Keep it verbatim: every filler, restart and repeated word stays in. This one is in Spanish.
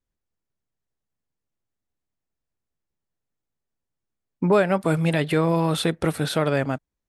Bueno, pues mira, yo soy profesor de matemáticas.